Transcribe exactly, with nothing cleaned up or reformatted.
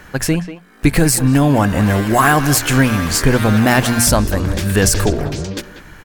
Lexi? Because no one in their wildest dreams could have imagined something this cool.